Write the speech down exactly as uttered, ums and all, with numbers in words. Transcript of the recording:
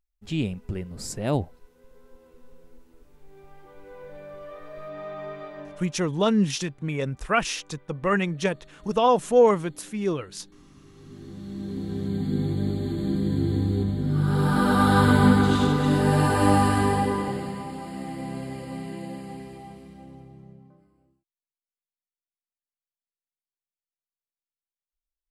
de Em Pleno Céu. Creature lunged at me and thrashed at the burning jet with all four of its feelers.